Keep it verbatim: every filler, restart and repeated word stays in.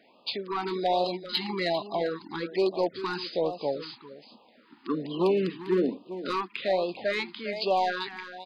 to one of my Gmail or my Google Plus circles. Please do. Okay, thank you, Jack.